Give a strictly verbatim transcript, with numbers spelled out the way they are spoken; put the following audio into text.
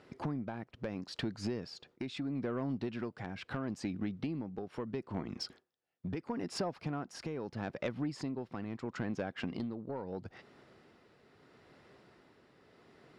Bitcoin backed banks to exist, issuing their own digital cash currency redeemable for Bitcoins. Bitcoin itself cannot scale to have every single financial transaction in the world